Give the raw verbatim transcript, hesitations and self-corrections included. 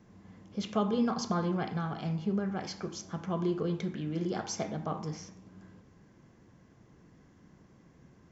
he's probably not smiling right now and human rights groups are probably going to be really upset about this